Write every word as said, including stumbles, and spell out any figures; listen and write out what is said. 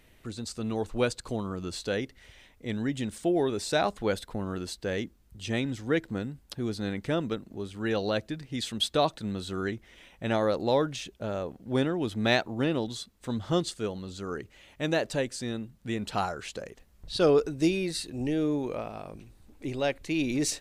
Presents the northwest corner of the state. In Region four, the southwest corner of the state, James Rickman, who is an incumbent, was reelected. He's from Stockton, Missouri. And our at-large uh, winner was Matt Reynolds from Huntsville, Missouri. And that takes in the entire state. So these new um, electees